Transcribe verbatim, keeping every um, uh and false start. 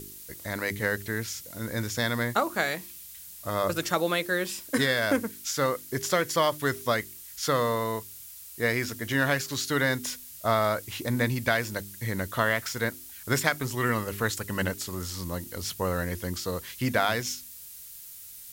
like, anime characters in, in this anime. Okay. Uh, the troublemakers. Yeah. So it starts off with like so, yeah, he's like a junior high school student, uh, he, and then he dies in a in a car accident. This happens literally in the first like a minute, so this isn't like a spoiler or anything. So he dies.